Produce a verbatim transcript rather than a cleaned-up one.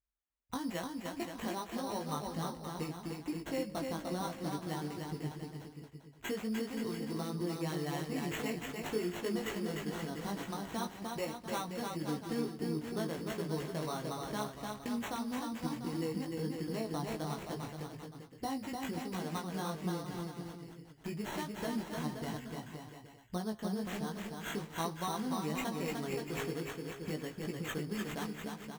Ancak taraflı olmaktan ve bataklığa sürüklenmiştir. Sözümüzün uygulandığı yerlerde ise söğütleme sınır dışına taşmakta ve kavga gürültü uluslararası boyuta varmakta, insanlar birbirlerini öldürmeye başlamaktadır. Bence çözüm aramak lazımdır. Gidişten kalpler. Bana kalırsa şu Havva'nın yasak elmayı ısırıp ya da kırıksırdıysa